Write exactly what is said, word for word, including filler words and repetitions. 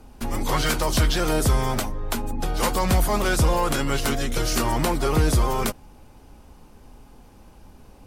Même quand j'ai tort, je sais que j'ai raison. J'entends mon phone résonner, mais je lui dis que je suis en manque de réseau.